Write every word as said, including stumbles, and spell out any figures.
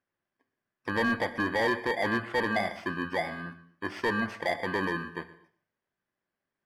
È venuta più volte ad informarsi di Gianni e si è mostrata dolente.